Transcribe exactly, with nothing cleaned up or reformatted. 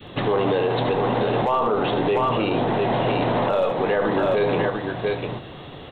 twenty minutes, but the thermometer is the big key. Big key. Uh, whenever you're uh, cooking, whenever you're cooking.